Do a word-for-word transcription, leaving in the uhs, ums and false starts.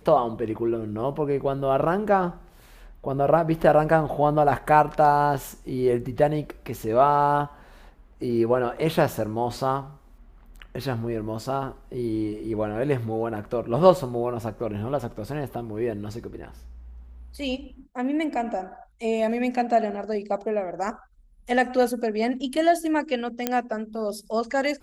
Todo un peliculón, ¿no? Porque cuando arranca, cuando arranca, viste, arrancan jugando a las cartas y el Titanic que se va. Y bueno, ella es hermosa. Ella es muy hermosa. Y, y bueno, él es muy buen actor. Los dos son muy buenos actores, ¿no? Las actuaciones están muy bien. No sé qué opinás. Sí, a mí me encantan. Eh, a mí me encanta Leonardo DiCaprio, la verdad. Él actúa súper bien. Y qué lástima que no tenga tantos Óscares